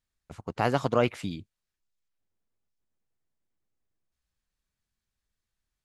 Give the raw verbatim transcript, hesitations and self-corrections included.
فكنت عايز اخد رايك فيه.